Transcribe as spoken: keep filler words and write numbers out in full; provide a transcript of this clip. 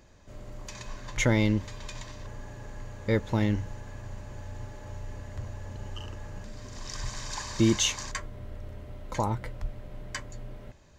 Train. Airplane. Beach. Clock.